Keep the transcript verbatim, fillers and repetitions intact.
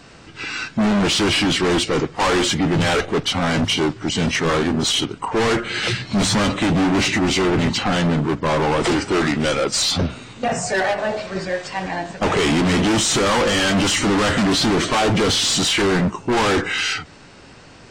numerous issues raised by the parties to give you an adequate time to present your arguments to the court. Miz Lemke, do you wish to reserve any time in rebuttal? I believe thirty minutes. Yes, sir. I'd like to reserve ten minutes. Okay, you may do so. And just for the record, you'll see there are five justices here in court.